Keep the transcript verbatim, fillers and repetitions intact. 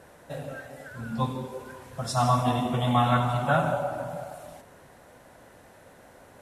untuk bersama menjadi penyemangat kita